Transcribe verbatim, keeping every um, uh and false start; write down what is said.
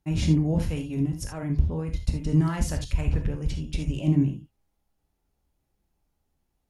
information warfare units are employed to deny such capability to the enemy.